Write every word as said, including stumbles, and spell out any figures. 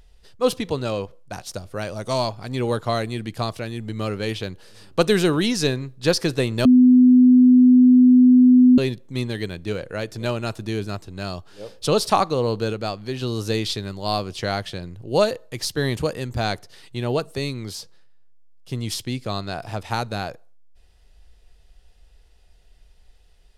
Most people know that stuff, right? Like, oh, I need to work hard. I need to be confident. I need to be motivation. But there's a reason, just because they know really mean they're going to do it, right? To know and not to do is not to know. Yep. So let's talk a little bit about visualization and law of attraction. What experience, what impact, you know, what things can you speak on that have had that